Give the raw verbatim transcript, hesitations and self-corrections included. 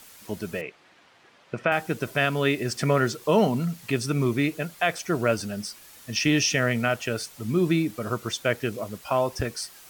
debate. The fact that the family is Timoner's own gives the movie an extra resonance, and she is sharing not just the movie, but her perspective on the politics